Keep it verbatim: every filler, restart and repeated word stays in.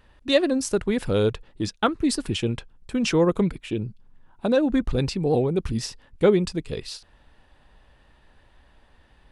The evidence that we have heard is amply sufficient to ensure a conviction, and there will be plenty more when the police go into the case.